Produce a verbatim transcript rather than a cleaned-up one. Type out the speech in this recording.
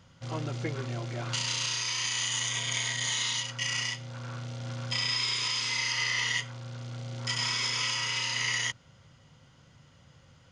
on the fingernail guy.